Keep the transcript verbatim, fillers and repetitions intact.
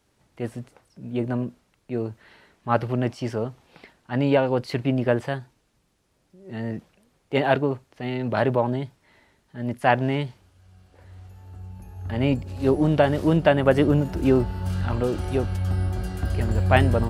त्यो एकदम यो महत्त्वपूर्ण चिज हो। अनि यहाँको छुर्पी निकाल्छ। त्यहाँ अर्को चाहिँ भारी बाउने अनि चार्ने अनि यो उन ताने उन तानेपछि उन यो हाम्रो यो के भन्छ पाइन बनाउँछ।